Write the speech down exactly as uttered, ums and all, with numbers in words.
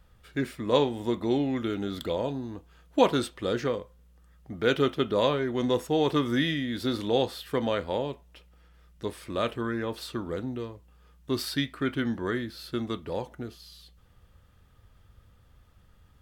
If love the golden is gone, what is pleasure? Better to die when the thought of these is lost from my heart. The flattery of surrender, the secret embrace in the darkness.